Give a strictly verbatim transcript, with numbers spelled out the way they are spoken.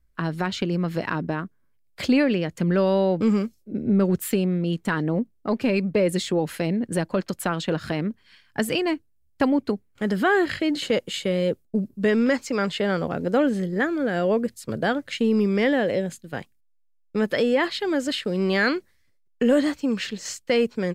אהבה של אמא ואבא, clearly אתם לא mm-hmm. מרוצים מאיתנו, אוקיי, באיזשהו אופן, זה הכל תוצר שלכם, אז הנה, תמותו. הדבר היחיד ש, שהוא באמת סימן שאלה נורא גדול, זה למה להרוג את סמדר כשהיא ממילא על ערש דווי. זאת אומרת, היה שם איזשהו עניין, לא יודעת אם של סטייטמנט,